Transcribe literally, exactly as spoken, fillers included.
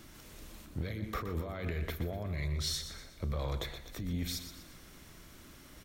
They provided warnings about thieves